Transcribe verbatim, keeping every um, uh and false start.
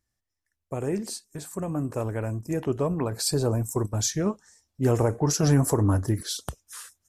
Per a ells és fonamental garantir a tothom l'accés a la informació i als recursos informàtics.